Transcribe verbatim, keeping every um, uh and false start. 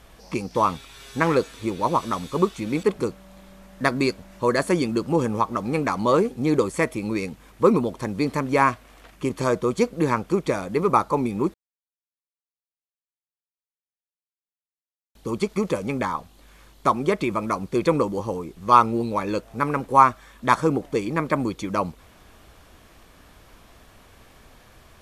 kiện toàn, năng lực, hiệu quả hoạt động có bước chuyển biến tích cực. Đặc biệt, hội đã xây dựng được mô hình hoạt động nhân đạo mới như đội xe thiện nguyện với mười một thành viên tham gia, kịp thời tổ chức đưa hàng cứu trợ đến với bà con miền núi. Tổ chức cứu trợ nhân đạo. Tổng giá trị vận động từ trong nội bộ hội và nguồn ngoại lực năm năm qua đạt hơn một tỷ năm trăm mười triệu đồng.